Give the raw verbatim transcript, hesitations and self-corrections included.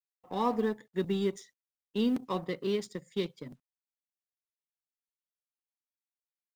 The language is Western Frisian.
ôfdrukgebiet yn op de earste fjirtjin.